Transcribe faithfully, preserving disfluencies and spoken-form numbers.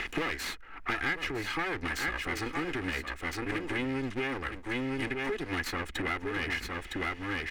Twice, I actually hired myself as an undermate, as an Greenland whaler, Greenland and acquitted myself to admiration.